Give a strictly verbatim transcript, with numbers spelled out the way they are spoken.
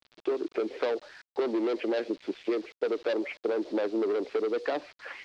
portanto são condimentos mais do que suficientes para estarmos perante mais uma grande feira da caça